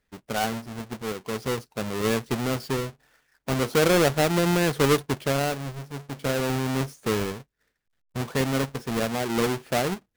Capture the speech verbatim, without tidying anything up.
trance, ese tipo de cosas, cuando voy al gimnasio. Cuando estoy relajándome suelo escuchar, no sé si he escuchado un, este, un género que se llama lo-fi,